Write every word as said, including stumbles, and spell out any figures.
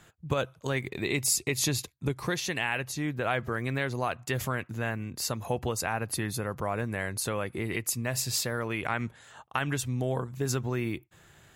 But like it's it's just the Christian attitude that I bring in there is a lot different than some hopeless attitudes that are brought in there, and so like it, it's necessarily I'm I'm just more visibly